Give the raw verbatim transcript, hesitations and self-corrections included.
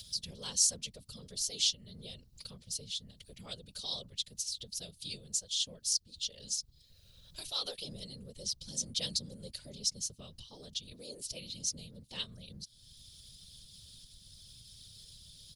her last subject of conversation, and yet conversation that could hardly be called, which consisted of so few and such short speeches. Her father came in, and with his pleasant gentlemanly courteousness of apology, reinstated his name and family.